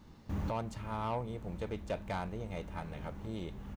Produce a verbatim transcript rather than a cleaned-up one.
ตอนเช้านี้ผมจะไปจัดการได้ยังไงทันนะครับพี่